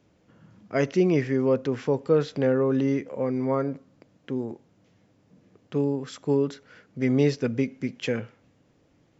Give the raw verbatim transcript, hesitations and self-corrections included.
I think if we were to focus narrowly on one to two schools we miss the big picture